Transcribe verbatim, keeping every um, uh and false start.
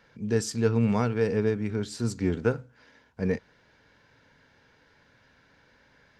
de silahım var ve eve bir hırsız girdi. Hani